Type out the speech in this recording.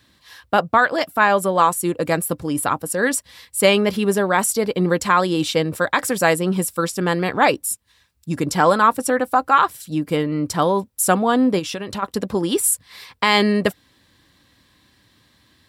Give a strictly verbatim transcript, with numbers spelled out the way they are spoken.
But Bartlett files a lawsuit against the police officers, saying that he was arrested in retaliation for exercising his First Amendment rights. You can tell an officer to fuck off. You can tell someone they shouldn't talk to the police. And the